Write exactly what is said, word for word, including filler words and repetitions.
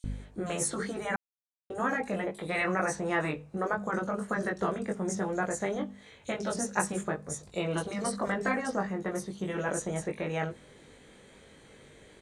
me sugirieron, no era que, le, que quería una reseña de, no me acuerdo, creo que fue el de Tommy, que fue mi segunda reseña. Entonces así fue, pues en los mismos comentarios la gente me sugirió las reseñas que querían